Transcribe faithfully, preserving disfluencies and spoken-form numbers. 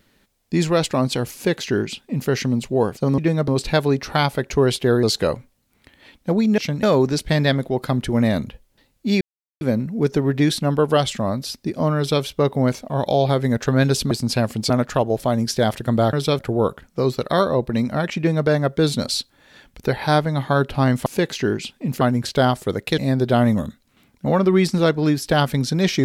These restaurants are fixtures in Fisherman's Wharf, some of the most heavily trafficked tourist area in Frisco. Now, we know this pandemic will come to an end. Even with the reduced number of restaurants, the owners I've spoken with are all having a tremendous amount in San Francisco of trouble finding staff to come back to work. Those that are opening are actually doing a bang-up business, but they're having a hard time finding fixtures in finding staff for the kitchen and the dining room. And one of the reasons I believe staffing is an issue